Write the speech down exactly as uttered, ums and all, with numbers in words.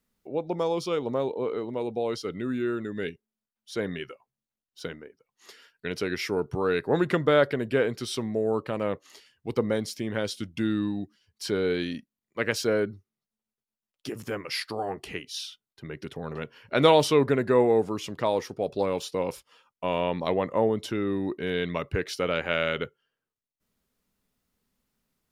What'd LaMelo say? LaMelo, uh, LaMelo Ball said, new year, new me. Same me, though. Same me, though. We're going to take a short break. When we come back and get into some more kind of what the men's team has to do to, like I said, give them a strong case to make the tournament. And then also going to go over some college football playoff stuff. Um, I went oh and two in my picks that I had